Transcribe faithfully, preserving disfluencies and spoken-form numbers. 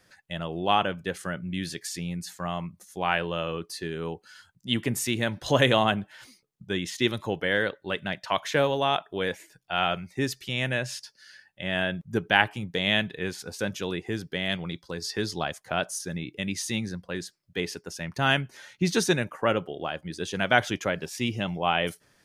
in a lot of different music scenes, from Fly Low to, you can see him play on the Stephen Colbert late night talk show a lot with um, his pianist, and the backing band is essentially his band when he plays his live cuts, and he and he sings and plays bass at the same time. He's just an incredible live musician. I've actually tried to see him live